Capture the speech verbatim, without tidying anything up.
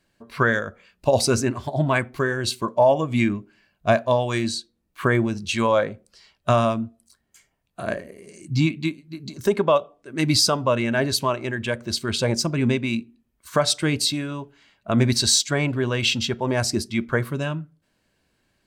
prayer. Paul says, in all my prayers for all of you, I always pray with joy. Um, uh, do, you, do, do you think about maybe somebody, and I just want to interject this for a second, somebody who maybe frustrates you, uh, maybe it's a strained relationship. Let me ask you this, do you pray for them?